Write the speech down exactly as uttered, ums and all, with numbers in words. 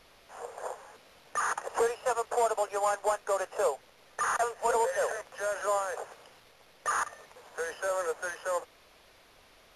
thirty-seven portable, you're on one, go to two. seven portable two. Charge line. thirty-seven to thirty-seven.